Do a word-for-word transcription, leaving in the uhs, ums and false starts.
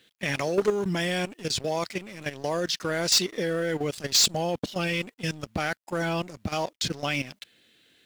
An older man is walking in a large grassy area with a small plane in the background about to land.